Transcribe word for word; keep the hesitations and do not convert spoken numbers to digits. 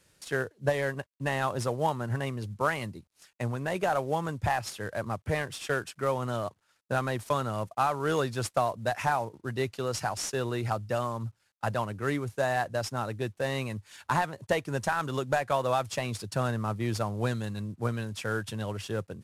there now is a woman. Her name is Brandy. And when they got a woman pastor at my parents' church growing up that I made fun of, I really just thought that how ridiculous, how silly, how dumb. I don't agree with that. That's not a good thing. And I haven't taken the time to look back, although I've changed a ton in my views on women and women in the church and eldership and